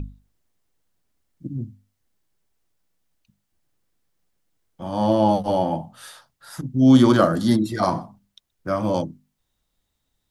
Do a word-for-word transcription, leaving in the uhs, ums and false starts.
嗯，哦，似乎有点儿印象。然后